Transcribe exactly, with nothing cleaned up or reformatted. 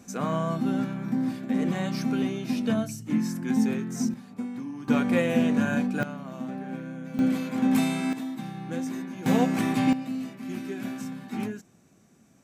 Sache, wenn er spricht, das ist Gesetz, du da keine Klage. Wir sind die Hopp